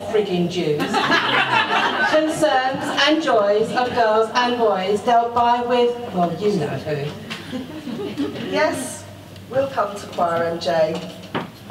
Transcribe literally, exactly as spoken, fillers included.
frigging Jews, concerns and joys of girls and boys dealt by with, well, you know who. Yes, we'll come to Choir M J.